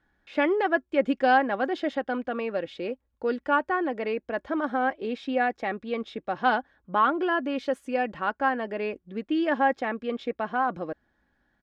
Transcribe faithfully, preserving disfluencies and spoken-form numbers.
षण्णवत्यधिक नवदशशतं तमे वर्षे कोल्काता नगरे प्रथमः एशिया चॅम्पियनशिपः, बाङ्ग्लादेशस्य ढाका नगरे द्वितीयः चॅम्पियनशिपः अभवत्।